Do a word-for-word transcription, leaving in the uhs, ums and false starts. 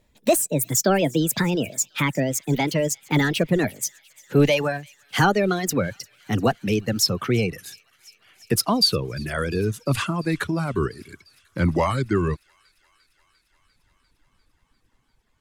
This is the story of these pioneers, hackers, inventors, and entrepreneurs. Who they were, how their minds worked, and what made them so creative. It's also a narrative of how they collaborated and why there are